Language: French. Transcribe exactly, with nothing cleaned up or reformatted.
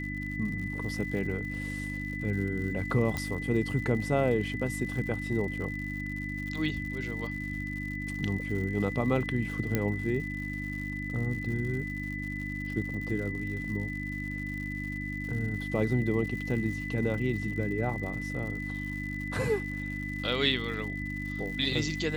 qu'on s'appelle euh, le, la Corse, enfin, tu vois, des trucs comme ça, et je sais pas si c'est très pertinent, tu vois. Oui, oui, je vois. Donc il euh, y en a pas mal qu'il faudrait enlever. un, deux... Je vais compter là brièvement. Euh, parce que par exemple, il demande la capitale des îles Canaries et les îles Baléares, bah ça... Euh... ah oui, moi j'avoue. Bon, les, les îles Canaries...